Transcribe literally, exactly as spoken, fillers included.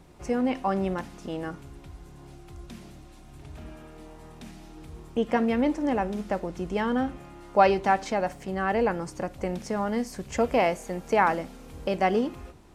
ogni mattina. Il cambiamento nella vita quotidiana può aiutarci ad affinare la nostra attenzione su ciò che è essenziale e da lì